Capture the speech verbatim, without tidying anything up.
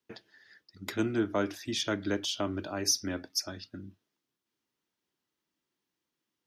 den Grindelwald-Fiescher Gletscher mit Eismeer bezeichnen.